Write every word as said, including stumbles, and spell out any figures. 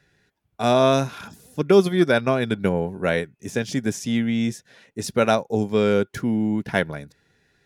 Uh, for those of you that are not in the know, right, essentially the series is spread out over two timelines.